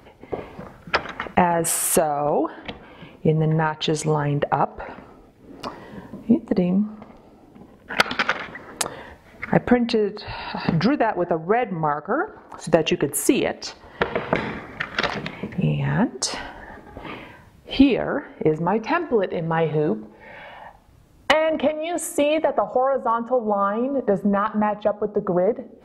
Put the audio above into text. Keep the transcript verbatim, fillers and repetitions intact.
as so, in the notches lined up. I printed, drew that with a red marker so that you could see it. And here is my template in my hoop. And can you see that the horizontal line does not match up with the grid?